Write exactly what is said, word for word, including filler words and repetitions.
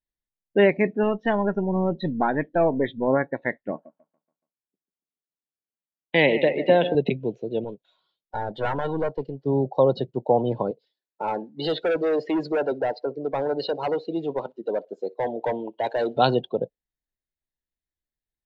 তো এক্ষেত্রে হচ্ছে আমার কাছে মনে হচ্ছে বাজেটটাও বেশ বড় একটা ফ্যাক্টর। হ্যাঁ, এটা এটা আসলে ঠিক বলছো। যেমন ড্রামা গুলাতে কিন্তু খরচ একটু কমই হয়। আর বিশেষ করে যে সিরিজ গুলা দেখবে, আজকাল কিন্তু বাংলাদেশে ভালো সিরিজ উপহার দিতে পারতেছে কম কম টাকায় বাজেট করে।